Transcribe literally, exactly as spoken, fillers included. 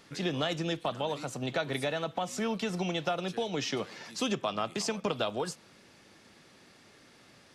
Найденные в подвалах особняка Григоряна посылки с гуманитарной помощью. Судя по надписям, продовольствие